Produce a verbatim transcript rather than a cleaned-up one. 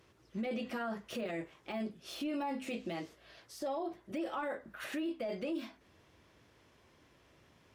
medical care and human treatment. So they are treated, they